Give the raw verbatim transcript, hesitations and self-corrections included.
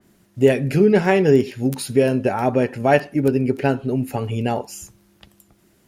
Der Grüne Heinrich wuchs während der Arbeit weit über den geplanten Umfang hinaus.